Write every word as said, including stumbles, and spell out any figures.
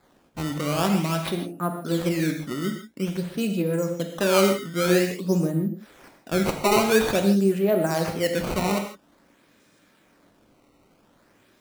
and there marching up resolutely is the figure of a tall, veiled woman, and Pavel suddenly realized that a song